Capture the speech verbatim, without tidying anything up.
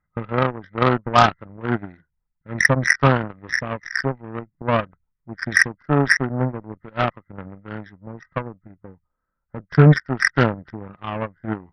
Her hair was very black and wavy, and some strain of the South's chivalric blood, which was so curiously mingled with the African in the veins of most colored people, had tinged her skin to an olive hue.